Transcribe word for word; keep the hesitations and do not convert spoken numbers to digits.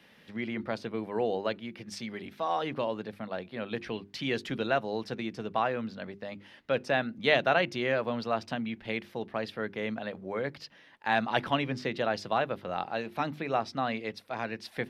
really impressive overall. Like, you can see really far. You've got all the different, like, you know, literal tiers to the level, to the to the biomes and everything. But um, yeah, that idea of when was the last time you paid full price for a game and it worked. Um, I can't even say Jedi Survivor for that. I, thankfully, last night it's had its fifth